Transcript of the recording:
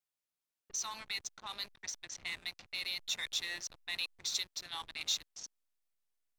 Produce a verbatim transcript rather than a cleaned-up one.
The song remains a common Christmas hymn in Canadian churches of many Christian denominations.